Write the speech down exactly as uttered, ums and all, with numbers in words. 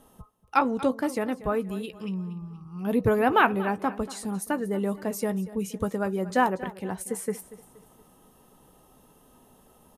Ho avuto occasione poi di, mhmm, riprogrammarlo. In realtà poi ci sono state delle occasioni in cui si poteva viaggiare perché la stessa es